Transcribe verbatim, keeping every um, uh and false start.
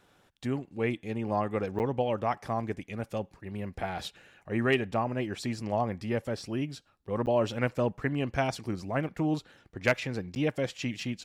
Don't wait any longer. Go to rotoballer dot com, get the N F L Premium Pass. Are you ready to dominate your season long in D F S leagues? Rotoballer's N F L Premium Pass includes lineup tools, projections, and D F S cheat sheets